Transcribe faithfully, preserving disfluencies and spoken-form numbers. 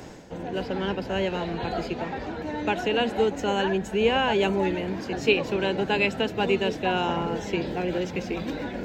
La setmana passada ja vam participar. Per ser les dotze del migdia hi ha moviment, sí, sí, sobretot aquestes petites que sí, la veritat és que sí.